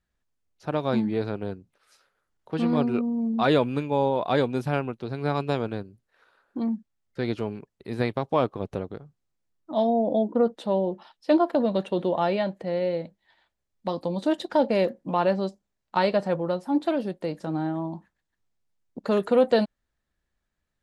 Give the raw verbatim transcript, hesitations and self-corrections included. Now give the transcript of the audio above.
살아가기 음, 위해서는 코시마를 음, 아예 없는 거, 아예 없는 삶을 또 생각한다면은 음. 되게 좀 인생이 빡빡할 것 같더라고요. 어, 어, 그렇죠. 생각해보니까 저도 아이한테 막 너무 솔직하게 말해서 아이가 잘 몰라서 상처를 줄 때 있잖아요. 그, 그럴 때는